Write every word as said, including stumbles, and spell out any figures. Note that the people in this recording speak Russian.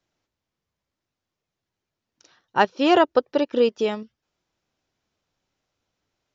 афера под прикрытием